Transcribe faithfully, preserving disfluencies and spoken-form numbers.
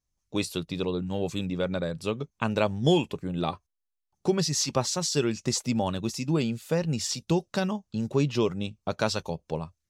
questo è il titolo del nuovo film di Werner Herzog, andrà molto più in là. Come se si passassero il testimone, questi due inferni si toccano in quei giorni a casa Coppola.